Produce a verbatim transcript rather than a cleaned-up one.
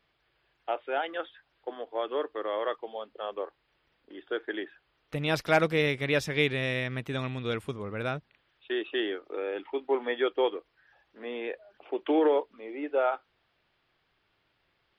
Hace años como jugador, pero ahora como entrenador. Y estoy feliz. Tenías claro que querías seguir eh, metido en el mundo del fútbol, ¿verdad? Sí, sí. Eh, el fútbol me dio todo. Mi futuro, mi vida,